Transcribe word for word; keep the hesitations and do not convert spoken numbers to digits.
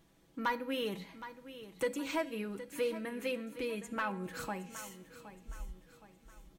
Mae'n wir, dydy heddiw ddim yn ddim byd mawr chwaith.